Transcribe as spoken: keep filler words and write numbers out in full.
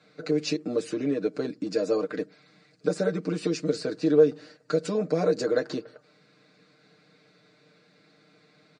کوي چې مسؤلین د پیل اجازه ورکړي. د سرحدي پولیسو شمیر سرتیری وایي که څه هم په هره جګړه کې